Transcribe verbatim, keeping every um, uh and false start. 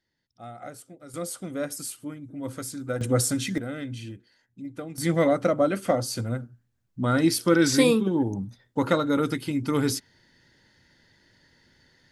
As, as nossas conversas fluem com uma facilidade bastante grande, então desenrolar trabalho é fácil, né? Mas, por Sim. exemplo, com aquela garota que entrou